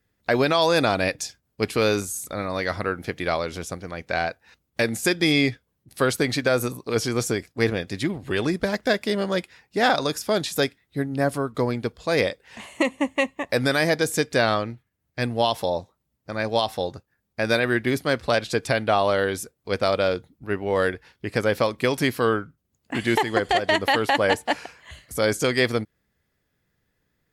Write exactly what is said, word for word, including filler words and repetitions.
I went all in on it, which was, I don't know, like one hundred fifty dollars or something like that. And Sydney, first thing she does is she looks like, wait a minute, did you really back that game? I'm like, yeah, it looks fun. She's like, you're never going to play it. And then I had to sit down and waffle, and I waffled. And then I reduced my pledge to ten dollars without a reward because I felt guilty for reducing my pledge in the first place. So I still gave them.